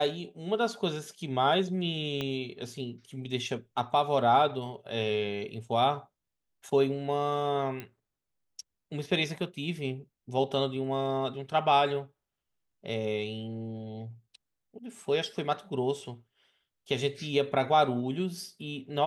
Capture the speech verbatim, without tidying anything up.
aí, uma das coisas que mais me, assim, que me deixa apavorado é, em voar foi uma, uma experiência que eu tive voltando de, uma, de um trabalho é, em... Onde foi? Acho que foi Mato Grosso. Que a gente ia para Guarulhos e,